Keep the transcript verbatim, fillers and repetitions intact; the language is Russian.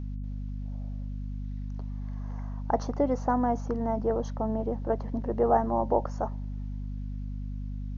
а четыре самая сильная девушка в мире против непробиваемого бокса